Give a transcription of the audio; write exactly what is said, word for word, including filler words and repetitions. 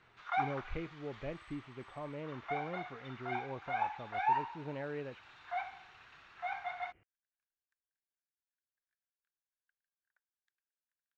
you know, capable bench pieces to come in and fill in for injury or foul trouble. So this is an area that